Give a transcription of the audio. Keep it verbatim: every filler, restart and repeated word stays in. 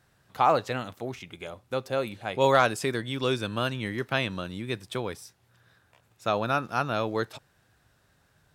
College, they don't force you to go. They'll tell you, hey. Well, right. It's either you losing money or you're paying money. You get the choice. So when I I know we're t-